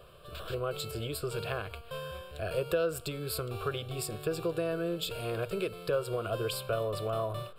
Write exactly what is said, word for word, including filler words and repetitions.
Pretty much, it's a useless attack. Uh, it does do some pretty decent physical damage, and I think it does one other spell as well.